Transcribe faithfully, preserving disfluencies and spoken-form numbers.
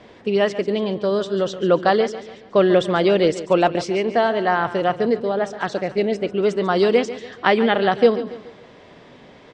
actividades que tienen en todos los locales con los mayores. Con la presidenta de la Federación de todas las asociaciones de clubes de mayores hay una relación